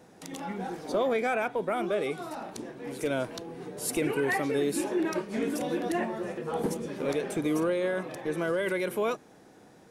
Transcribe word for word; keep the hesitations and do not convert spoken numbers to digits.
So we got Apple Brown Betty. I'm just gonna skim through some of these. So I get to the rare. Here's my rare. Do I get a foil?